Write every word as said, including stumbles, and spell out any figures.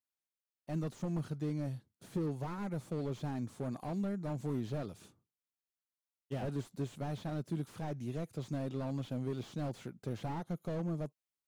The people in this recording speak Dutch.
En dat sommige dingen veel waardevoller zijn voor een ander dan voor jezelf. Ja. He, dus, dus wij zijn natuurlijk vrij direct als Nederlanders en willen snel ter, ter zake komen. Wat